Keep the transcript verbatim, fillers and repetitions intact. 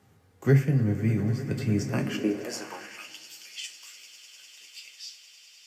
Griffin reveals that he is actually invisible.